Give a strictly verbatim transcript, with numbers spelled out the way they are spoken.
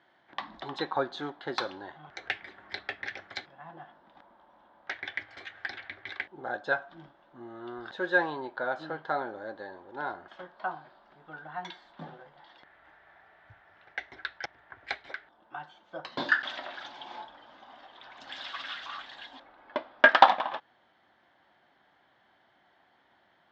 이제 걸쭉해졌네. 하나. 맞아? 응. 음, 초장이니까 응. 설탕을 넣어야 되는구나. 설탕 이걸로 한 스푼 넣어야. 맛있어.